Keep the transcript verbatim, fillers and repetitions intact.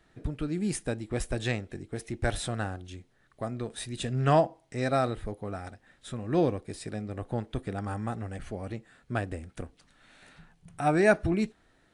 Dal punto di vista di questa gente, di questi personaggi, quando si dice no, era al focolare, sono loro che si rendono conto che la mamma non è fuori, ma è dentro. Aveva pulito